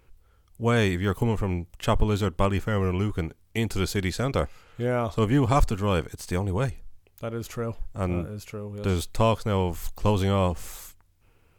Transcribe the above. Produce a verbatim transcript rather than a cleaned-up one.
way if you're coming from Chapel Lizard, Ballyfermot and Lucan into the city centre. Yeah. So if you have to drive, it's the only way. That is true. And that is true. Yes. There's talks now of closing off